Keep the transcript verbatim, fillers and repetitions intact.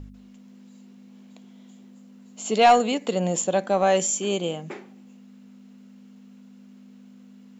сериал ветреный сороковая серия